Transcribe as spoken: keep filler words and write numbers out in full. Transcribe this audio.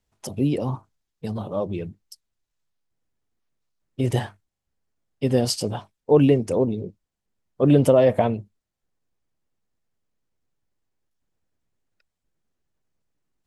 طريقة. يا نهار أبيض. إيه ده؟ إيه ده يا اسطى؟ ده قول لي أنت، قول لي. قول لي أنت رأيك عنه.